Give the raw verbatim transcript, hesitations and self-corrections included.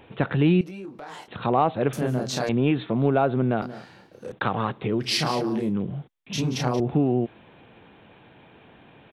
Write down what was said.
تقليدي وبحت، خلاص عرفنا انه تشاينيز فمو لازم انه كاراتيه وتشاولين وجين شاو هو